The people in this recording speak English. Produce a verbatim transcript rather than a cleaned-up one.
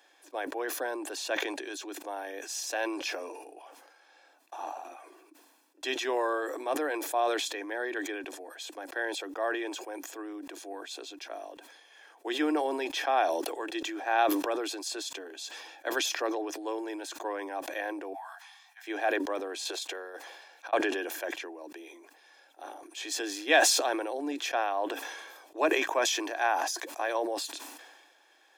my boyfriend. The second is with my Sancho. Uh, did your mother and father stay married or get a divorce? My parents or guardians went through divorce as a child. Were you an only child, or did you have brothers and sisters? Ever struggle with loneliness growing up, and or if you had a brother or sister, how did it affect your well-being? Um, she says, yes, I'm an only child. What a question to ask. I almost